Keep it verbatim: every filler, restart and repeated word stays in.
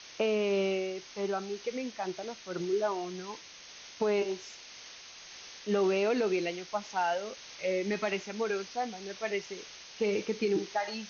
Eh, pero a mí que me encanta la Fórmula Uno, pues lo veo, lo vi el año pasado, eh, me parece amorosa, además me parece que, que tiene un carisma